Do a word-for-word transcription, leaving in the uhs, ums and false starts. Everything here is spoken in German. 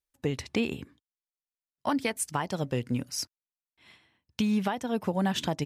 bild punkt de. Und jetzt weitere Bild News. Die weitere Corona-Strategie